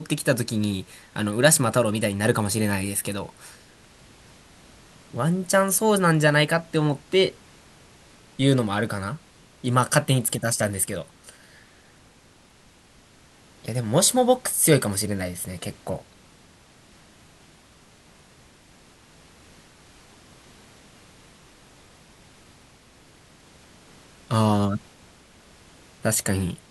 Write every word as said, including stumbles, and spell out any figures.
ってきた時に、あの、浦島太郎みたいになるかもしれないですけど、ワンチャンそうなんじゃないかって思って、言うのもあるかな。今、勝手に付け足したんですけど。いや、でも、もしもボックス強いかもしれないですね、結構。ああ、確かに。